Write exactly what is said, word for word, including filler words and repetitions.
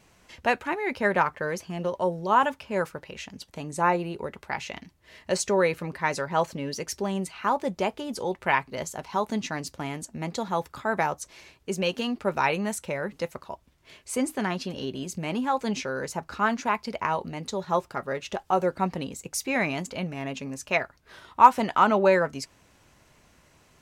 But primary care doctors handle a lot of care for patients with anxiety or depression. A story from Kaiser Health News explains how the decades-old practice of health insurance plans' mental health carve-outs is making providing this care difficult. Since the nineteen eighties, many health insurers have contracted out mental health coverage to other companies experienced in managing this care, often unaware of these